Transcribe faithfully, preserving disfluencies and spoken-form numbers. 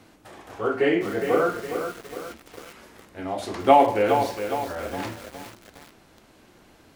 bird cage, look at bird, bird, bird, and also the dog beds.